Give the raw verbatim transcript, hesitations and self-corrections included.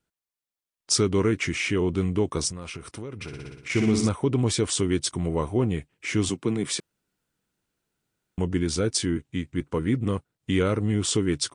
Це, до речі, ще один доказ наших тверджень, що ми знаходимося в совєтському вагоні, що зупинився мобілізацію і, відповідно, і армію совєтську.